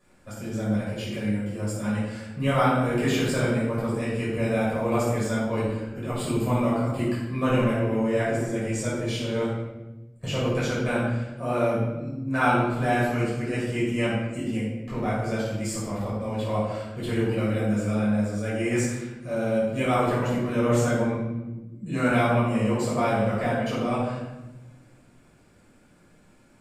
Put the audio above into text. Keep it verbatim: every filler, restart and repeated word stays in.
ezt, hogy az embereket sikerüljön kihasználni. Nyilván később szeretnék majd hozni egy-két példát, ahol azt érzem, hogy, hogy abszolút vannak, akik nagyon meglovagolják ezt az egészet, és, és adott esetben náluk lehet, hogy, hogy egy-két ilyen, ilyen próbálkozást visszatarthatna, hogyha, hogyha jogilag rendezve lenne ez az egész. Nyilván, hogyha most itt Magyarországon jön rá valamilyen jogszabály, vagy akármicsoda,